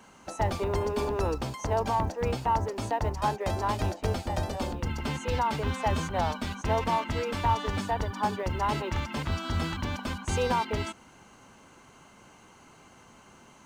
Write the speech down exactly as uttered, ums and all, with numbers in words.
Said Snowball three thousand seven hundred ninety-two says no you. Senokin says snow. Snowball three thousand seven hundred ninety. Senokin.